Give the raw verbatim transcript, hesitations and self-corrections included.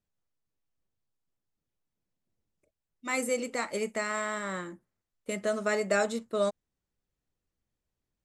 Mas ele tá, ele tá tentando validar o diploma.